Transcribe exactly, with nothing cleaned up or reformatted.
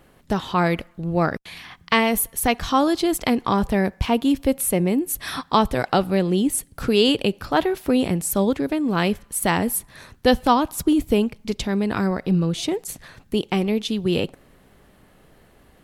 the hard work. As psychologist and author Peggy Fitzsimmons, author of Release, Create a Clutter-Free and Soul-Driven Life, says, the thoughts we think determine our emotions, the energy we